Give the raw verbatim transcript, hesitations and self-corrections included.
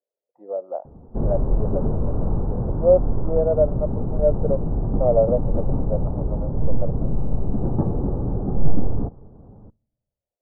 activa la la yo quisiera darle una oportunidad, pero no, la verdad que no me gusta, no me gusta.